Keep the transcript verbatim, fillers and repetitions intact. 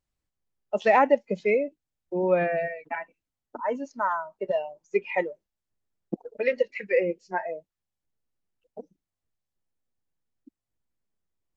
اصل قاعده في كافيه ويعني عايزه اسمع كده مزيكا حلوه. قولي انت بتحب ايه، تسمع ايه؟